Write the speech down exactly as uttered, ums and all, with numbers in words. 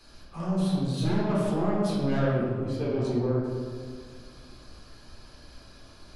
Oh, some Zuma Florence Mary. You said, was he worth?